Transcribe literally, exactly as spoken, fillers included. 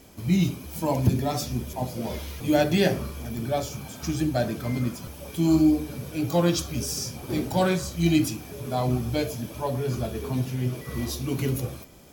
be from the grassroots upward. You are there at the grassroots, chosen by the community to encourage peace, encourage unity that will bet the progress that the country is looking for.